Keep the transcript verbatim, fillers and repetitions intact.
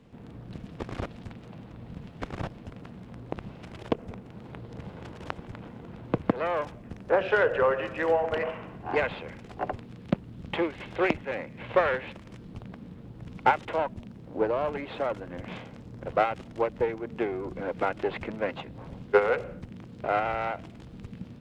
Hello? Yes, sir, Georgie. Do you want me? Yes, sir. Two, three things. First, I've talked with all these Southerners about what they would do about this convention. Good. Uh,